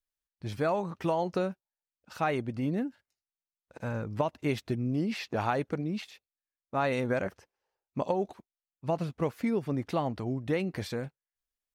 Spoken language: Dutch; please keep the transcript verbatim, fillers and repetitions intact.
Dus welke klanten ga je bedienen? Uh, wat is de niche, de hyperniche waar je in werkt? Maar ook, wat is het profiel van die klanten? Hoe denken ze?